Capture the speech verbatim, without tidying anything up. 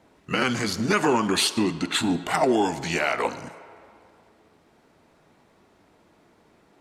Man has never understood the true power of the atom.